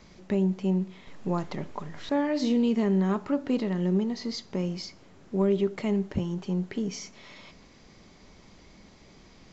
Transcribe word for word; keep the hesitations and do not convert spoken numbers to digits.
painting watercolors. First, you need an appropriate and luminous space where you can paint in peace.